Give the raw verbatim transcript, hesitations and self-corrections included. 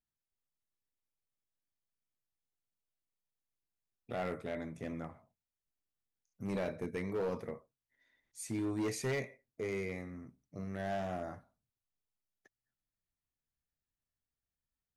Claro, claro, entiendo. Mira, te tengo otro. Si hubiese eh, una,